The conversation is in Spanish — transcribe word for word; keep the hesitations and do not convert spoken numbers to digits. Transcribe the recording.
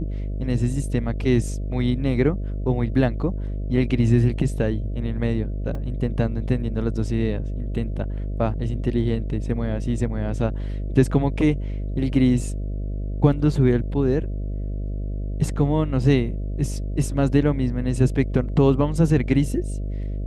en ese sistema que es muy negro o muy blanco, y el gris es el que está ahí en el medio, ¿tá? Intentando, entendiendo las dos ideas. Intenta, va, es inteligente, se mueve así, se mueve así. Entonces como que el gris, cuando sube al poder, es como, no sé, es, es más de lo mismo en ese aspecto. Todos vamos a ser grises,